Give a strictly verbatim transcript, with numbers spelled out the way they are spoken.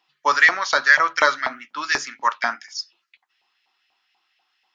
podremos hallar otras magnitudes importantes.